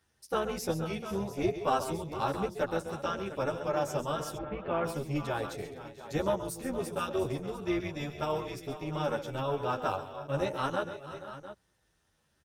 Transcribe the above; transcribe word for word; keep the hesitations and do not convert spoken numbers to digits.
હિન્દુસ્તાની સંગીતનું એક પાસું ધાર્મિક તટસ્થતાની પરંપરા સમાન સૂફી કાળ સુધી જાય છે, જેમાં મુસ્લિમ ઉસ્તાદો હિન્દુ દેવી દેવતાઓની સ્તુતિમાં રચનાઓ ગાતા અને આનંદ